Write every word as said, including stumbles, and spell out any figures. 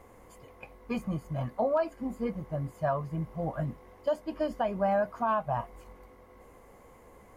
Businessmen always considered themselves important just because they wear a cravat.